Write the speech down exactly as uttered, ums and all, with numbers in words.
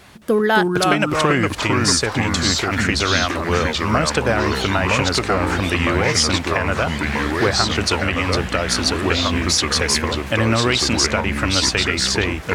It's been approved in seventy-two countries around the world. Most of our information has come from the U S and Canada, where hundreds of millions of doses have been used successfully. And in a recent study from the C D C,